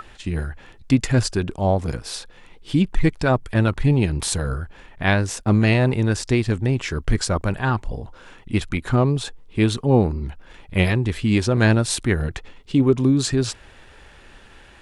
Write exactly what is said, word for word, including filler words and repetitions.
Gier detested all this. He picked up an opinion, sir, as a man in a state of nature picks up an apple. It becomes his own, and if he is a man of spirit, he would lose his